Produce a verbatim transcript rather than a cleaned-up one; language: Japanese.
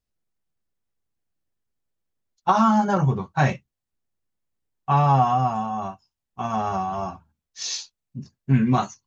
ああ、なるほど。はい。ああ、ああ、ああ、ああうん、まあ、